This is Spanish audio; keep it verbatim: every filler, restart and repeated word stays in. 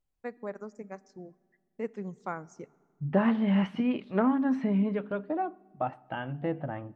recuerdos tengas tú de tu infancia? Dale, así, no, no sé, yo creo que era bastante tranquilo.